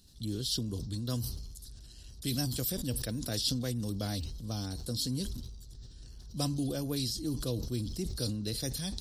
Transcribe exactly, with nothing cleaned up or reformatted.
giữa xung đột Biển Đông. Việt Nam cho phép nhập cảnh tại sân bay Nội Bài và Tân Sơn Nhất. Bamboo Airways yêu cầu quyền tiếp cận để khai thác